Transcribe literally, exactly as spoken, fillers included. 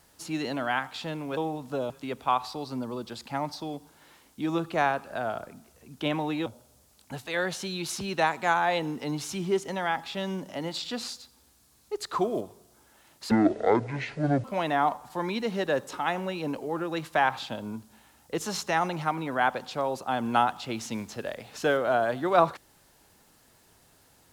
see the interaction with the, the apostles and the religious council. You look at uh, Gamaliel, the Pharisee, you see that guy and, and you see his interaction, and it's just, it's cool. So I just want to point out, for me to hit a timely and orderly fashion, it's astounding how many rabbit trails I am not chasing today. So uh, you're welcome.